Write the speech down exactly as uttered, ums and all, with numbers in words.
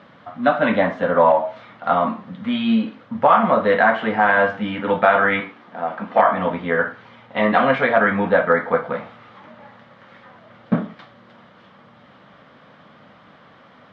Nothing against it at all. Um, the bottom of it actually has the little battery uh, compartment over here, and I'm going to show you how to remove that very quickly.